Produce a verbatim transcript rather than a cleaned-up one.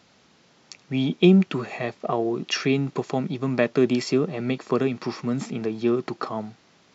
we aim to have our train perform even better this year and make further improvements in the years to come